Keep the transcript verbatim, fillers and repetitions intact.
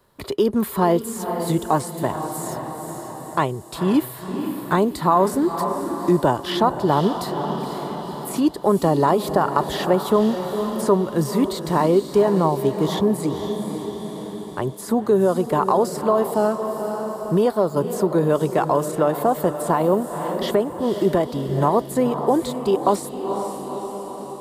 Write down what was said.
ebenfalls südostwärts. Ein Tief, tausend, über Schottland, zieht unter leichter Abschwächung zum Südteil der norwegischen See. Ein zugehöriger Ausläufer, mehrere zugehörige Ausläufer, Verzeihung, schwenken über die Nordsee und die Ost-